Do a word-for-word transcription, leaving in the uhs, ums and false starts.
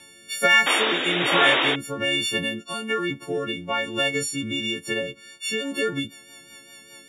Factual incorrect information and underreporting by Legacy Media today. Filter